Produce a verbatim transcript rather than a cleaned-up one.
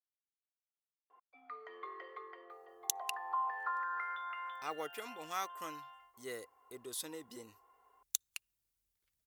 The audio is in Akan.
Awotwem bo ho akron ye edoson ebien.